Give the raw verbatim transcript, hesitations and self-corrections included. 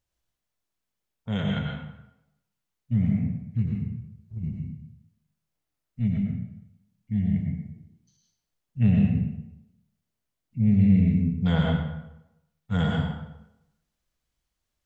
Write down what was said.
예, 예. 음, 음, 음, 음, 음, 음, 음, 네, 네.